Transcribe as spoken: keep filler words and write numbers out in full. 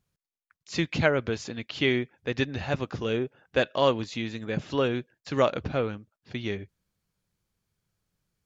Two cherubs in a queue, they didn't have a clue that I was using their flu to write a poem for you.